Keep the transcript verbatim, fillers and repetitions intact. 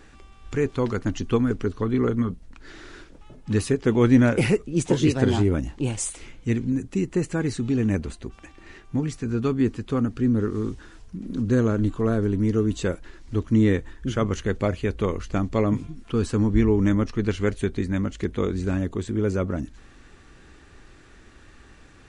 Pre toga, znači tome je prethodilo jedno deseta godina istraživanja. istraživanja. Yes. Jer ti, te stvari su bile nedostupne. Mogli ste da dobijete to, na primjer, dela Nikolaja Velimirovića, dok nije Šabačka eparhija to štampala, to je samo bilo u Nemačkoj, da švercujete iz Nemačke to izdanja koje su bile zabranjene.